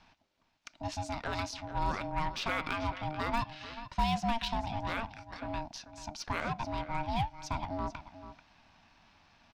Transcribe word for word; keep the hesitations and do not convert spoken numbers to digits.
This is an earnest war and real chat. I hope you love it. Please make sure that you like, comment, subscribe, and leave a review so I can move.